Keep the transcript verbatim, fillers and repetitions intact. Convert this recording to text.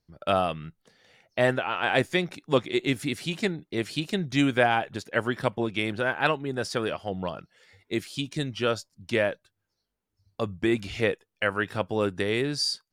Um, and I, I think, look, if if he can if he can do that just every couple of games, I, I don't mean necessarily a home run. If he can just get a big hit every couple of days,